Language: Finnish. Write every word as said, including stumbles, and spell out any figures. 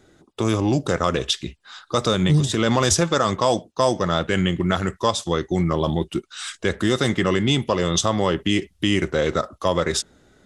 toi on Luke Radetski. Katoin, niin kuin, mm. silleen, mä olin sen verran kau- kaukana, että en niin kuin, nähnyt kasvoi kunnolla, mutta tiedätkö, jotenkin oli niin paljon samoja pi- piirteitä kaverissa.